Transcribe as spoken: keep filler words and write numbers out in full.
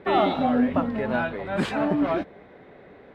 Fucking happy.